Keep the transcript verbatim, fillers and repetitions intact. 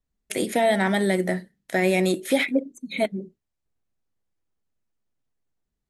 تلاقيه فعلا عمل لك ده، فيعني في حاجات كتير حلوة.